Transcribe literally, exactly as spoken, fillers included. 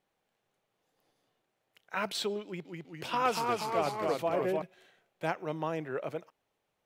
Absolutely positive God provided that reminder of an